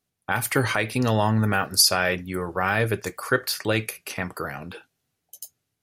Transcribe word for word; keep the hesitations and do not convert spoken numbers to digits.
After hiking along the mountainside, you arrive at the Crypt Lake Campground.